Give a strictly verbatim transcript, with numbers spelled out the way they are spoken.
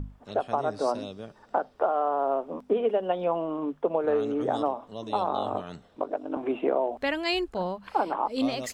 sa para doon. At uh, iilan lang yung tumuloy ano, uh, maganda ng V C O. Pero ngayon po, ano? ina